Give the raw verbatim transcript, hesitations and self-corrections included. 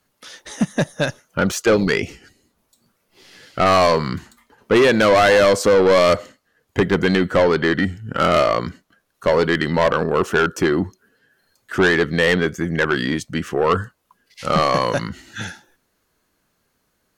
I'm still me. Um, but yeah, no, I also uh, picked up the new Call of Duty, um, Call of Duty Modern Warfare two, creative name that they've never used before. Um,